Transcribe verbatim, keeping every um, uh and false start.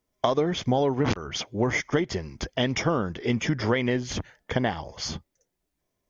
Other smaller rivers were straightened and turned into drainage canals.